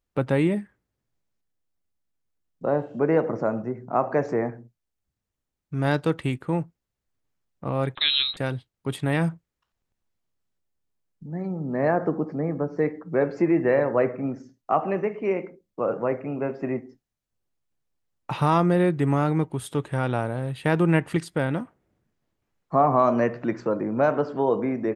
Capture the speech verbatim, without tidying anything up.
बताइए। बस बढ़िया प्रशांत जी, आप कैसे हैं? मैं तो ठीक हूँ। और चल कुछ नया। नहीं, नया तो कुछ नहीं, बस एक वेब सीरीज है वाइकिंग्स। आपने देखी है एक वाइकिंग वेब सीरीज? हाँ, मेरे दिमाग में कुछ तो ख्याल आ रहा है, शायद वो नेटफ्लिक्स पे है ना। हाँ हाँ, नेटफ्लिक्स वाली। मैं बस वो अभी देख